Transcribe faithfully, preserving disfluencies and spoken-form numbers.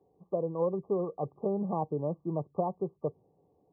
but in order to obtain happiness, you must practice the